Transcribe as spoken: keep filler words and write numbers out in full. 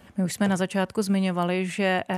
My už jsme na začátku zmiňovali, že